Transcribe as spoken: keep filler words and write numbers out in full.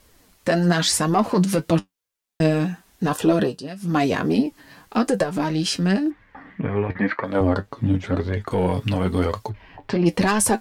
Ten nasz samochód wypożyczony na Florydzie, w Miami, oddawaliśmy do lotniska Newark, New Jersey, koło Nowego Jorku. Czyli trasa